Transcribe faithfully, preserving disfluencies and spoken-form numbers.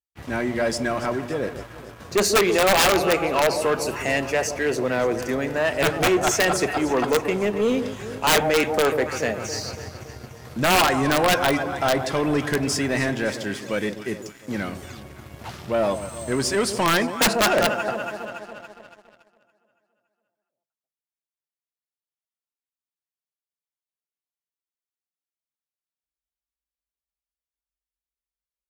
Now you guys know how we did it. Just so you know, I was making all sorts of hand gestures when I was doing that, and it made sense if you were looking at me. I made perfect sense. No, you know what? I, I totally couldn't see the hand gestures, but it, it you know, well, it was, it was fine. It was good.